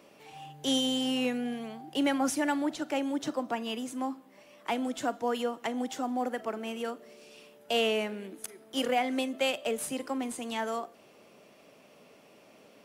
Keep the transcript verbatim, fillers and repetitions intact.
Y, y me emociona mucho que hay mucho compañerismo, hay mucho apoyo, hay mucho amor de por medio. Eh, y realmente el circo me ha enseñado